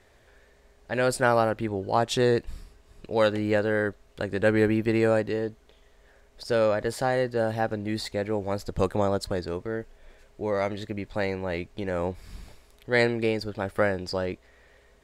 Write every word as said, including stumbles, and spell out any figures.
I know it's not a lot of people watch it, or the other, like the W W E video I did. So I decided to have a new schedule once the Pokemon Let's Play is over, where I'm just going to be playing, like, you know, random games with my friends, like